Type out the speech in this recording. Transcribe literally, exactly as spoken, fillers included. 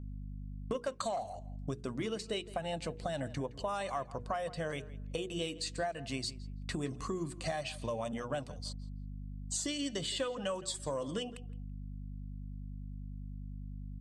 Book a call with the Real Estate Financial Planner to apply our proprietary eighty-eight strategies to improve cash flow on your rentals. See the show notes for a link